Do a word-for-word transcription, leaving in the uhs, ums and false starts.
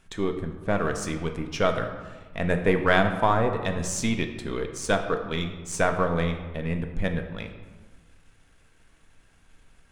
to a confederacy with each other, and that they ratified and acceded to it separately, severally, and independently.